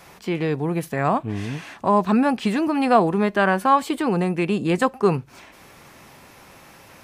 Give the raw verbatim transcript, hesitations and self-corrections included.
지를 모르겠어요. 음. 어, 반면 기준금리가 오름에 따라서 시중은행들이 예적금